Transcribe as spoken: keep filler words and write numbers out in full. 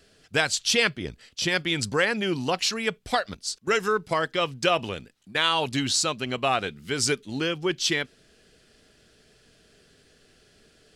That's Champion. Champion's brand new luxury apartments. River Park of Dublin. Now do something about it. Visit live with champ